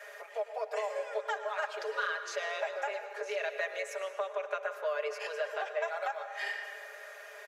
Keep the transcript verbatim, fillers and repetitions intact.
Un po', un po' troppo, un po' too much. Too much, eh? così, così era per me, sono un po' portata fuori, scusa. No, no, ma...